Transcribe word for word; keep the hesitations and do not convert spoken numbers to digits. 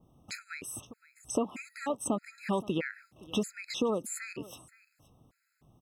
So how about something healthier? Just make sure it's safe.